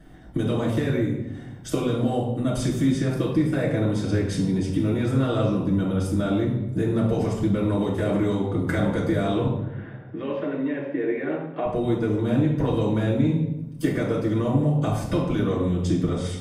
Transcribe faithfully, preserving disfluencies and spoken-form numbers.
Με το μαχαίρι στο λαιμό να ψηφίσει αυτό, τι θα έκανε μέσα σε έξι μήνες. Οι κοινωνίες δεν αλλάζουν από τη μία μέρα στην άλλη. Δεν είναι απόφαση που την παίρνω εγώ και αύριο κάνω κάτι άλλο. Δώσανε μια ευκαιρία, απογοητευμένη, προδομένη και κατά τη γνώμη μου αυτό πληρώνει ο Τσίπρας.